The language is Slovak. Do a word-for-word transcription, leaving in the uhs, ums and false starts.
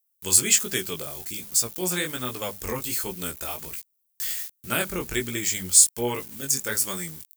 Vo zvyšku tejto dávky sa pozrieme na dva protichodné tábory. Najprv priblížim spor medzi tzv.